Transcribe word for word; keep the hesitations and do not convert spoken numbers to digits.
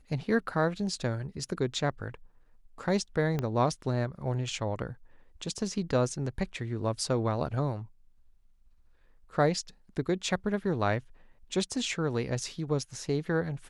And here carved in stone is the Good Shepherd, Christ bearing the lost lamb on his shoulder, just as he does in the picture you love so well at home. Christ, the Good Shepherd of your life, just as surely as he was the Savior and